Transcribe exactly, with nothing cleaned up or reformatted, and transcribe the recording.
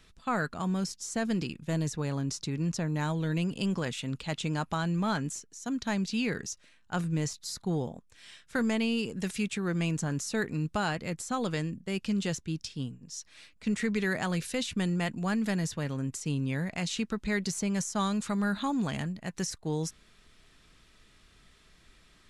Park, almost seventy Venezuelan students are now learning English and catching up on months, sometimes years, of missed school. For many, the future remains uncertain, but at Sullivan, they can just be teens. Contributor Ellie Fishman met one Venezuelan senior as she prepared to sing a song from her homeland at the school's